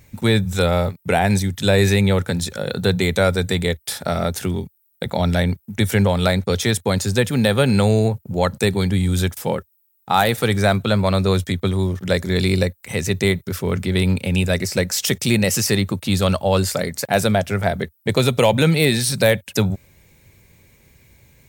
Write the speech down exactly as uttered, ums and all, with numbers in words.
with uh, brands utilizing your cons- uh, the data that they get uh, through like online, different online purchase points is that you never know what they're going to use it for. I, for example, am one of those people who like really like hesitate before giving any, like it's like strictly necessary cookies on all sites as a matter of habit. Because the problem is that the